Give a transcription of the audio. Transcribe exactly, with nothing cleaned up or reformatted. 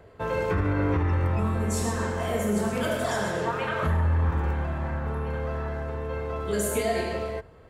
Let's get it.